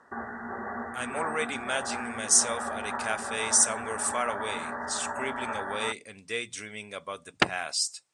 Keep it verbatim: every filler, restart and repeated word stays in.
I'm already imagining myself at a cafe somewhere far away, scribbling away and daydreaming about the past.